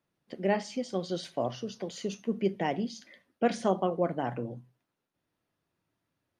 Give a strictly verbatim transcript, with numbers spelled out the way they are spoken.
Gràcies als esforços dels seus propietaris per salvaguardar-lo.